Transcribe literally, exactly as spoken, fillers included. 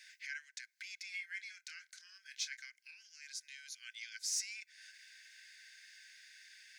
Head over to b d a radio dot com and check out all the latest news on U F C.